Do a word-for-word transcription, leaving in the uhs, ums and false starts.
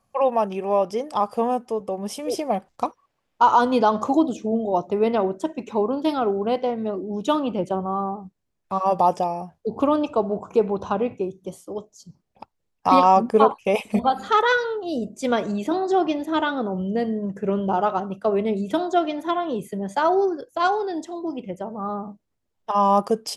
로만 이루어진? 아, 그러면 또 너무 심심할까? 아, 아니, 난 그것도 좋은 것 같아. 왜냐, 어차피 결혼 생활 오래되면 우정이 되잖아. 아, 맞아. 뭐 그러니까 뭐 그게 뭐 다를 게 있겠어, 그치? 그냥 아, 뭔가, 그렇게. 뭔가 사랑이 있지만 이성적인 사랑은 없는 그런 나라가 아닐까? 왜냐면 이성적인 사랑이 있으면 싸우, 싸우는 천국이 되잖아. 아, 그치.